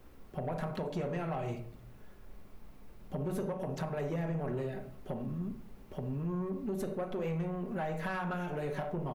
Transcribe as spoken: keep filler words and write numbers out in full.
ผมก็ทำโตเกียวไม่อร่อยอีกผมรู้สึกว่าผมทำอะไรแย่ไปหมดเลยอะผมผมรู้สึกว่าตัวเองนั่งไร้ค่ามากเลยครับคุณหมอ